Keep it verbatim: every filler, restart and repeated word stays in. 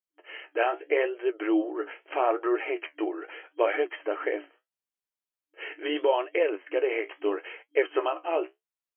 där hans äldre bror, farbror Hector, var högsta chef. Vi barn älskade Hector eftersom han alltid